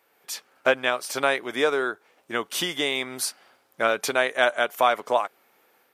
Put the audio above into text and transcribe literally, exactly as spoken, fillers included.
announced tonight with the other, you know, key games uh, tonight at, at five o'clock.